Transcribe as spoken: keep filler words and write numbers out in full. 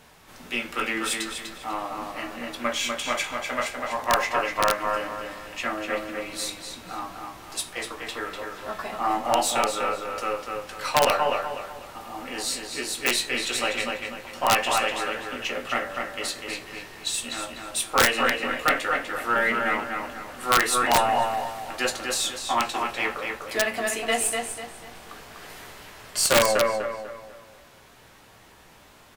being produced, um, and, and it's much, much, much, much, much more harsh to the environment than generally making these um, this paper material. Okay. Um, also, the, the, the, the color um, is, is basically just like like applied, just like your jet print, basically, you know, sprays in a printer, very, you know, very small distance onto the paper. Do you want to come see this? So.